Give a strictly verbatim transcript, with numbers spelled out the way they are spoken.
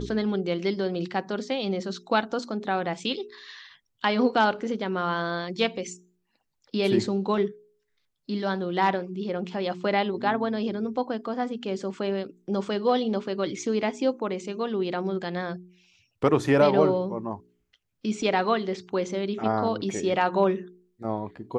en el Mundial del dos mil catorce, en esos cuartos contra Brasil, hay un jugador que se llamaba Yepes y él hizo Sí. un gol y lo anularon, dijeron que había fuera de lugar, bueno, dijeron un poco de cosas y que eso fue, no fue gol y no fue gol. Si hubiera sido por ese gol, hubiéramos ganado, Pero si era gol o pero no. y si era gol, después se Ah, verificó y ok. si era gol. No, qué